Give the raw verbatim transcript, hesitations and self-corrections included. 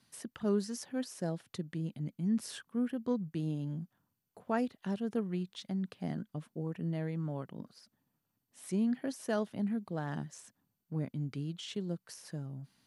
supposes herself to be an inscrutable being quite out of the reach and ken of ordinary mortals, seeing herself in her glass, where indeed she looks so.